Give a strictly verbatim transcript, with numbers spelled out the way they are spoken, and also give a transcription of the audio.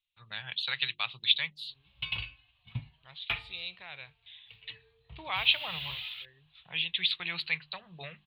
Né? Será que ele passa dos tanques? Acho que sim, hein, cara. Tu acha, mano, mano? A gente escolheu os tanques tão bom.